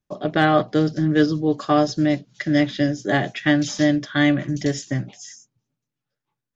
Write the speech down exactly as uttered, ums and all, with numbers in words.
about those invisible cosmic connections that transcend time and distance.